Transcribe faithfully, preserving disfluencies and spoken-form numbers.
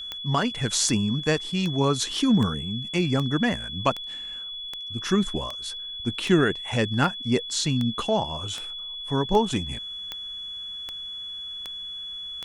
might have seemed that he was humoring a younger man, but the truth was the curate had not yet seen cause for opposing him.